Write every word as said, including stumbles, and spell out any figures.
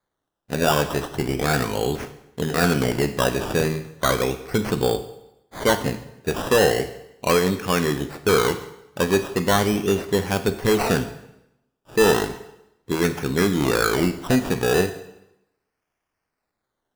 analysis to the animals and animated by the same vital principle. Second, the soul, or incarnated spirit, of which the body is the habitation. Third, the intermediary principle,